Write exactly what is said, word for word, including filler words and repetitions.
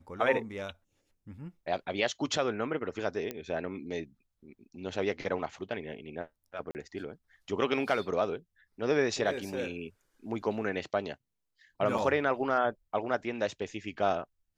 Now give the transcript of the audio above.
Colombia. Uh-huh. Había escuchado el nombre, pero fíjate, ¿eh? O sea, no, me, no sabía que era una fruta ni, ni nada por el estilo. ¿eh? Yo creo que nunca lo he probado. ¿eh? No debe de ser debe aquí ser. Muy, muy común en España. A lo no. mejor en alguna, alguna tienda específica